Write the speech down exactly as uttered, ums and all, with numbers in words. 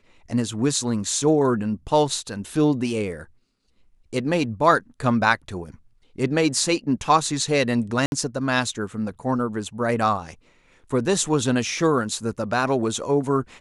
and his whistling soared and pulsed and filled the air. It made Bart come back to him. It made Satan toss his head and glance at the master from the corner of his bright eye, for this was an assurance that the battle was over